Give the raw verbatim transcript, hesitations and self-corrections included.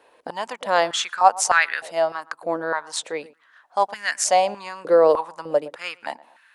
Another time she caught sight of him at the corner of the street, helping that same young girl over the muddy pavement.